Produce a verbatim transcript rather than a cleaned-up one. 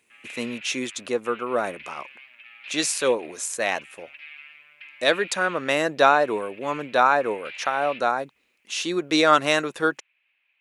anything you choose to give her to write about, just so it was sadful. Every time a man died or a woman died or a child died, she would be on hand with her